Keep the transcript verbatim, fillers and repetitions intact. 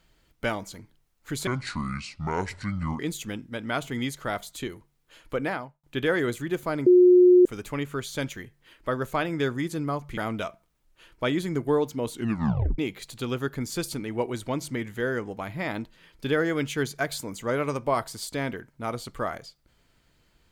Balancing. For centuries, mastering your instrument meant mastering these crafts too. But now, D'Addario is redefining for the twenty-first century by refining their reeds and mouthpiece ground up. By using the world's most innovative techniques to deliver consistently what was once made variable by hand, D'Addario ensures excellence right out of the box as standard, not a surprise.